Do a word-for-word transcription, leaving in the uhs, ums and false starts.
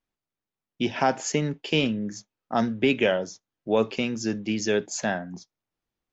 He had seen kings and beggars walking the desert sands.